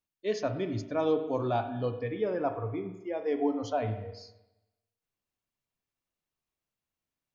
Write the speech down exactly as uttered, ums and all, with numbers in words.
Es administrado por la Lotería de la Provincia de Buenos Aires.